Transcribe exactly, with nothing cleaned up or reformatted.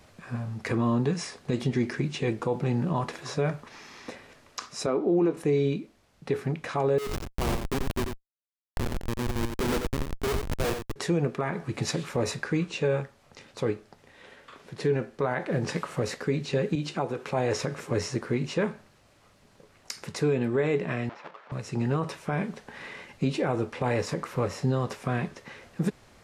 um, commanders, legendary creature, goblin artificer. So all of the different colours. Two and a black, we can sacrifice a creature. Sorry, for two and a black and sacrifice a creature. Each other player sacrifices a creature. For two and a red and sacrificing an artifact. Each other player sacrifices an artifact. And for